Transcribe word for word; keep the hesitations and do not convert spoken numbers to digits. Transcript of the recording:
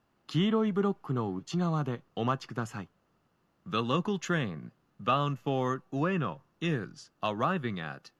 黄色いブロックの内側でお待ちください。The local train bound for Ueno is arriving at